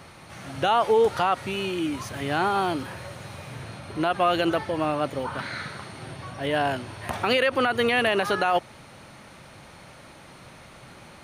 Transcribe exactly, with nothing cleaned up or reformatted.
Dao Copies. Ayan. Napakaganda po mga katropa. Ayan. Ang area po natin ngayon ay nasa Dao